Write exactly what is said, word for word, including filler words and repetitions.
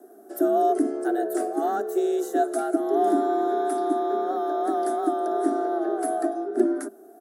تا تن تو آتیش برام